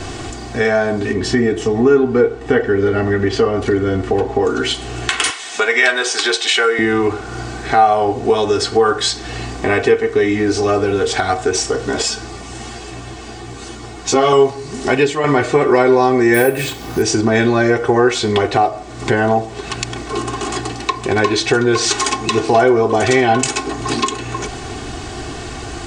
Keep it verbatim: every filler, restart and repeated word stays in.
And you can see it's a little bit thicker that I'm going to be sewing through than four quarters. But again, this is just to show you how well this works, and I typically use leather that's half this thickness. So I just run my foot right along the edge. This is my inlay, of course, and my top panel. And I just turn this, the flywheel by hand.